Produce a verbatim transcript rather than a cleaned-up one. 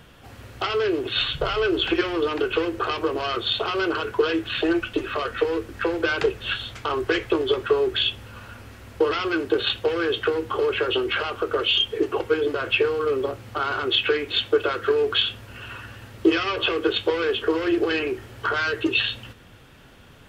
Alan's, Alan's views on the drug problem was Alan had great sympathy for drug, drug addicts and victims of drugs, but Alan despised drug pushers and traffickers who poison their children and streets with their drugs. He also despised right-wing parties